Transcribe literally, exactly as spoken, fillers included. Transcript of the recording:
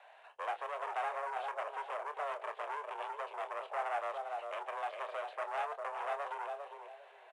La serie contará con una superficie bruta de trece mil quinientos metros cuadrados, entre las que se expondrán unidades